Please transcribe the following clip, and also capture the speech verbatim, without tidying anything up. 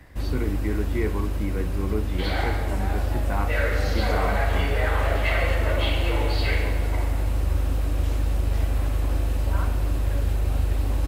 Professore di biologia evolutiva e zoologia presso l'Università di Brown.